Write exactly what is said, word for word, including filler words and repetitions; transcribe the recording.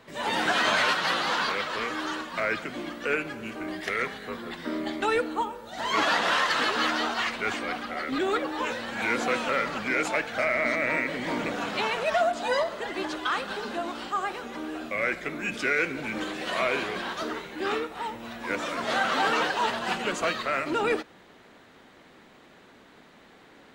I can do anything better. No, you can't. Yes, I can. No, you can't. Yes, I can. Yes, I can. Any note you can reach, I can go higher. I can reach any higher. No, you can't. Yes, I can. Yes, I can. No, you can't.